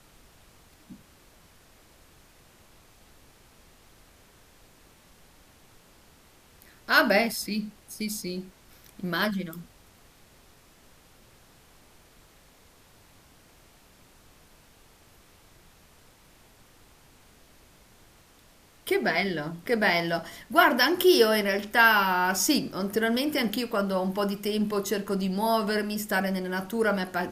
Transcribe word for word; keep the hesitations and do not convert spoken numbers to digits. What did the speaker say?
Ah beh, sì, sì, sì, immagino. Che bello, che bello. Guarda, anch'io in realtà sì, naturalmente anch'io quando ho un po' di tempo cerco di muovermi, stare nella natura, a me pa-